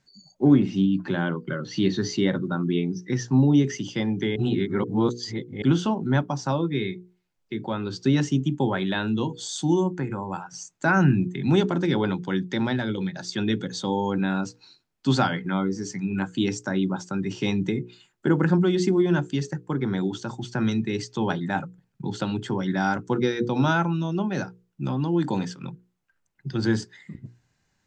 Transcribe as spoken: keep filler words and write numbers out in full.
Uy, sí, claro, claro, sí, eso es cierto también. Es muy exigente y creo que vos- eh, incluso me ha pasado que, que cuando estoy así tipo bailando, sudo pero bastante. Muy aparte que, bueno, por el tema de la aglomeración de personas, tú sabes, ¿no? A veces en una fiesta hay bastante gente, pero por ejemplo yo si voy a una fiesta es porque me gusta justamente esto bailar. Me gusta mucho bailar, porque de tomar no, no me da, no, no voy con eso, ¿no? Entonces...